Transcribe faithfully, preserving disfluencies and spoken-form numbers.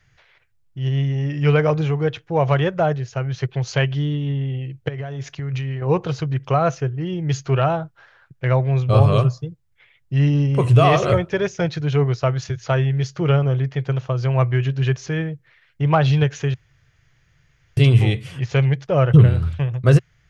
E, e o legal do jogo é, tipo, a variedade, sabe? Você consegue pegar a skill de outra subclasse ali, misturar, pegar alguns bônus Aham. assim. Pô, que E, e da esse que é o hora. interessante do jogo, sabe? Você sair misturando ali, tentando fazer uma build do jeito que você imagina que seja. Tipo, Entendi. isso é muito da hora, cara. Hum. Mas